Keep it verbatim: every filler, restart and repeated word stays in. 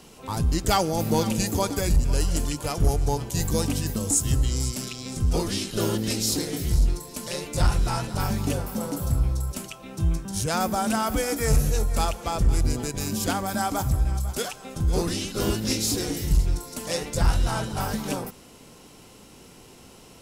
àní káwọn ọmọ kíkọ́ tẹ̀yìn lẹ́yìn ní káwọn ọmọ kíkọ́ jìnnà sí mi. orí ló ní ṣe ẹja láláyọ̀. ṣàbàdàbèdè bàbá bèdèbèdè ṣàbàdàbà. orí ló ní ṣe ẹja láláyọ̀.